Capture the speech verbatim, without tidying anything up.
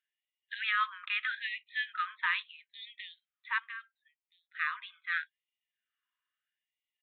仲有唔記得去香港仔漁光道參加緩步跑練習。